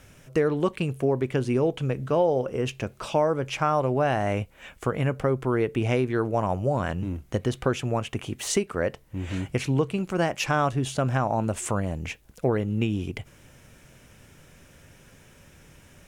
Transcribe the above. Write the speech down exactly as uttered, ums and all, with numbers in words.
they're looking for, because the ultimate goal is to carve a child away for inappropriate behavior one-on-one mm. that this person wants to keep secret. Mm-hmm. It's looking for that child who's somehow on the fringe or in need.